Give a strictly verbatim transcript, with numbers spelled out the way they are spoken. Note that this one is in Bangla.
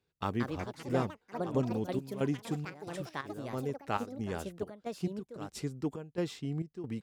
আমি ভাবছিলাম আমার নতুন বাড়ির জন্য কিছু সেরা মানের তার নিয়ে আসবো, কিন্তু কাছের দোকানটায় সীমিত বিকল্প